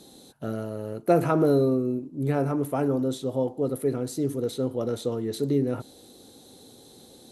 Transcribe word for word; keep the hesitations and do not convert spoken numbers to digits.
呃，但他们，你看他们繁荣的时候，过着非常幸福的生活的时候，也是令人